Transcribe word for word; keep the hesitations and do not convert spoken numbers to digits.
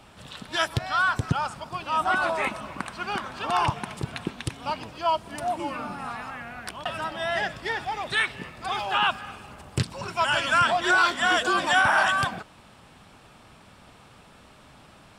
Jest! Czas! Czas! Spokojnie! Żywy! Żywy! Tak, ja pierdolę! Jest! Jest! Cich! Postaw! Kurwa! Jedź! Jedź! Jedź!